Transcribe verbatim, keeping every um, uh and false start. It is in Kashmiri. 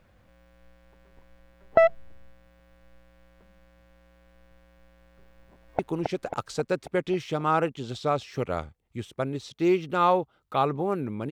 کُنوُہ شیٚتھ تہٕ اکسَتتھ پیٹھٕ شےٚ مارٕچ زٕ ساس شُراہ، یُس پننہِ سٹیج ناو کالبھون منی